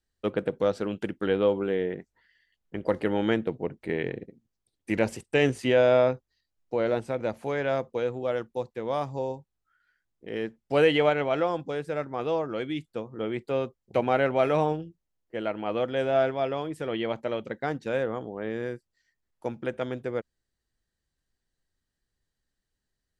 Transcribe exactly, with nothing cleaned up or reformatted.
que te puede hacer un triple doble en cualquier momento, porque tira asistencia, puede lanzar de afuera, puede jugar el poste bajo, eh, puede llevar el balón, puede ser armador, lo he visto, lo he visto tomar el balón, que el armador le da el balón y se lo lleva hasta la otra cancha, eh, vamos, es completamente verdad.